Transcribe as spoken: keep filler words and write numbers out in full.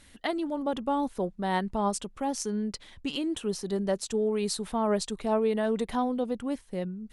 anyone but a Barthorpe man, past or present, be interested in that story so far as to carry an old account of it with him.